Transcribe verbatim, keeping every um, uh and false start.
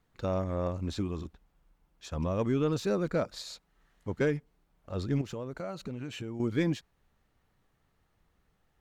את הנשיאות הזאת. שמע רבי יהודה נשיאה וכעס. אוקיי? אז אם הוא שמע וכעס, כנראה שהוא הבין